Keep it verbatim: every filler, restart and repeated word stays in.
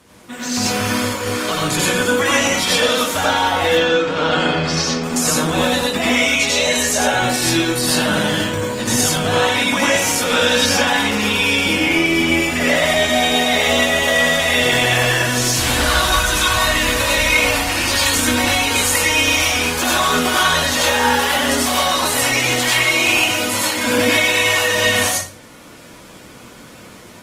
Under the bridge of fire burns, somewhere the pages start to turn, and somebody whispers, I need this. I want to do anything just to make you see. Don't apologize, always take your dreams.